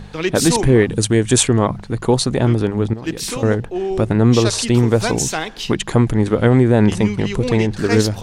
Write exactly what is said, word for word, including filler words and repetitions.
At this period, as we have just remarked, the course of the Amazon was not yet furrowed by the numberless steam vessels which companies were only then thinking of putting into the river.